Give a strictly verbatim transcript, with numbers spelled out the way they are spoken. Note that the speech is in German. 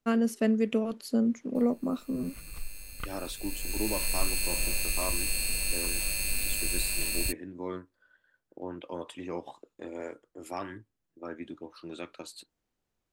ist, wenn wir dort sind, Urlaub machen. Ja, das ist gut. So ein grober Plan muss man auf jeden Fall haben, äh, dass wir wissen, wo wir hinwollen und auch natürlich auch äh, wann, weil wie du auch schon gesagt hast,